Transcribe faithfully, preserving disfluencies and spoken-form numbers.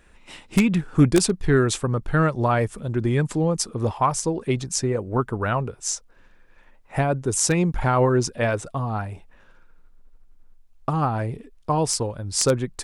He who disappears from apparent life under the influence of the hostile agency at work around us had the same powers as I. I also am subject